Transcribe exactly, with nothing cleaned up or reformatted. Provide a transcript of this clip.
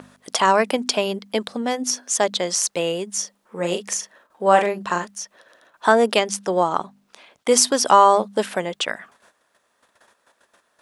The tower contained implements such as spades, rakes, watering pots, hung against the wall. This was all the furniture.